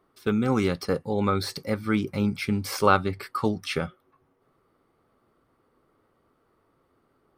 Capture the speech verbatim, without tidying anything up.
Familiar to almost every ancient Slavic culture.